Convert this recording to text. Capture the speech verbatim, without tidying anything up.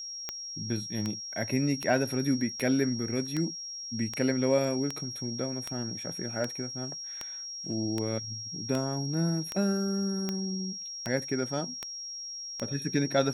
بز... يعني اكنك قاعده في راديو بيتكلم بالراديو، بيتكلم اللي هو ويلكم تو داون اوف ام، مش عارف ايه حاجات كده فاهم. و داون اوف ام، حاجات كده فاهم. فتحس كأنك قاعده